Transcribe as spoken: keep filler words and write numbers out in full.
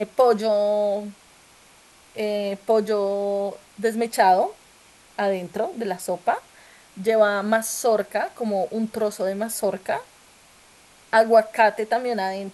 pollo, eh, pollo desmechado adentro de la sopa. Lleva mazorca, como un trozo de mazorca. Aguacate también adentro.